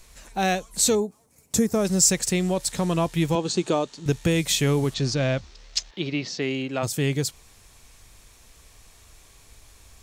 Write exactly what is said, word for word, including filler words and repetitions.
Uh, so, two thousand sixteen, what's coming up? You've obviously got the big show, which is uh, E D C Las Vegas.